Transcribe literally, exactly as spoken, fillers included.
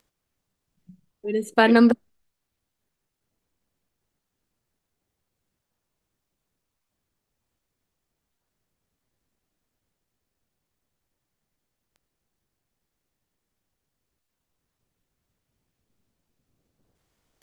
Eres para nombrar.